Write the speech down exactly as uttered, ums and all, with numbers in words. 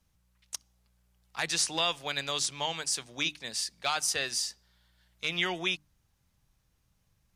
I just love when in those moments of weakness, God says, in your weakness,